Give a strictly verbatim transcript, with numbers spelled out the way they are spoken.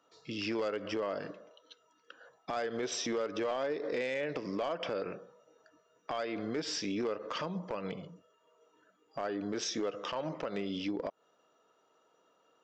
your joy. I miss your joy and laughter. I miss your company. I miss your company. You are